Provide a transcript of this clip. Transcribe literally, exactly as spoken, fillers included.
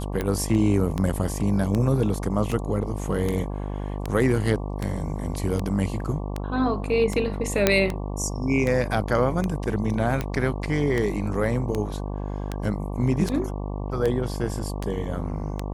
Pero sí, me fascina. Uno de los que más recuerdo fue Radiohead en, en Ciudad de México. Ah, ok, sí los fuiste a ver. Sí, eh, acababan de terminar, creo que In Rainbows. Eh, mi disco Uh-huh. favorito de ellos es este um,